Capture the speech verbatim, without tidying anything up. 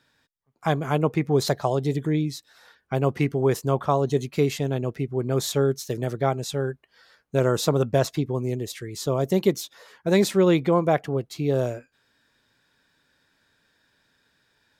I'm, I know people with psychology degrees. I know people with no college education. I know people with no certs. They've never gotten a cert that are some of the best people in the industry. So I think it's, I think it's really going back to what Tia